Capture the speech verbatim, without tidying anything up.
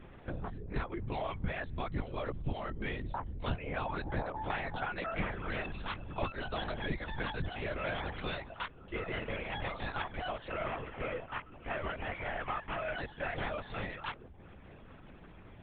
Now we blowing past fucking with a foreign bitch. Money always been a plan, trying to get rich. Focus on the bigger picture, get around the click. Get in there and action on me, don't you ever forget. Every nigga in my blood is that hell shit.